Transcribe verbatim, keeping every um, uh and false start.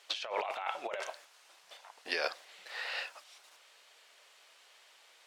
show like that, whatever. Yeah.